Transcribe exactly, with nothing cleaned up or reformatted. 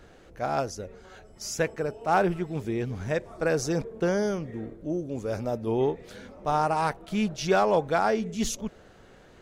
casa, secretários de governo representando o governador para aqui dialogar e discutir